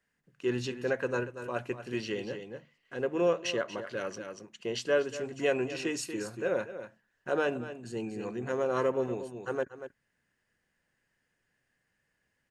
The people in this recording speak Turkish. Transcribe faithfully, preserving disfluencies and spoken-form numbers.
gelecekte ne kadar fark ettireceğini. Yani bunu şey yapmak lazım. Gençler de çünkü bir an önce şey istiyor, değil mi? Hemen zengin olayım, hemen arabam olsun, hemen hemen